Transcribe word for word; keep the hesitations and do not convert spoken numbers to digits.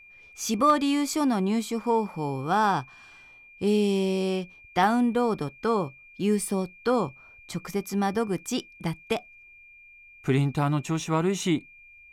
死亡理由書の入手方法は、えー、ダウンロードと郵送と直接窓口だって。プリンターの調子悪いし、